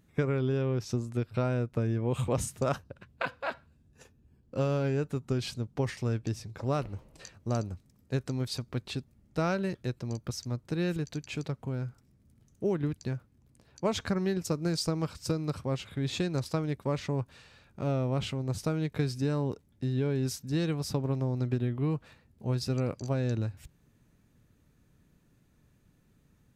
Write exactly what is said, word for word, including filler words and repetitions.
Королева все вздыхает о его хвоста. а, это точно пошлая песенка. Ладно, ладно. Это мы все почитали, это мы посмотрели. Тут что такое? О, лютня. Ваш кормилец — одна из самых ценных ваших вещей. Наставник вашего, э, вашего наставника сделал ее из дерева, собранного на берегу озера Ваэля.